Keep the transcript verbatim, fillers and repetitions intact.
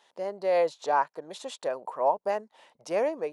Then there's Jack and Mister Stonecrop, and dearie me,